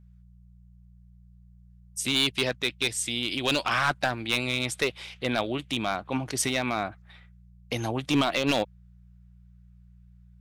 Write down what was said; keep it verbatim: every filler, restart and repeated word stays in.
Sí, fíjate que sí. Y bueno, ah, también en este, en la última, ¿cómo que se llama? En la última, eh, no,